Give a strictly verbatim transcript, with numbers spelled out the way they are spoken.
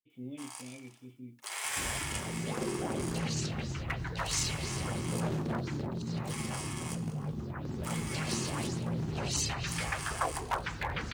ruim, sabe? Tipo assim.